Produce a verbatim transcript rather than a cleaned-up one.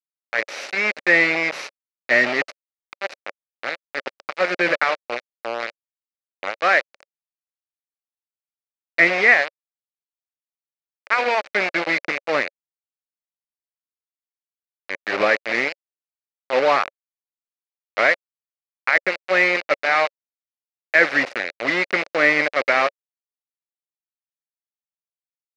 I see things, and it's right? It's a positive outlook on my life. And yet, how often do we complain? If you're like me, a lot, right? I complain about everything. We complain about